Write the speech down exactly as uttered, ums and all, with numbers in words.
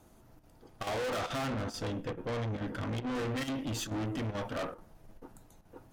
Ahora Hannah se interpone en el camino de Nate y su último atraco.